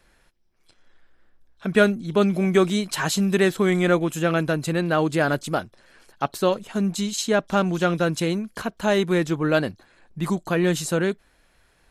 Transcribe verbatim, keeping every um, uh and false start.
한편 이번 공격이 자신들의 소행이라고 주장한 단체는 나오지 않았지만 앞서 현지 시아파 무장단체인 카타이브 헤즈볼라는 미국 관련 시설을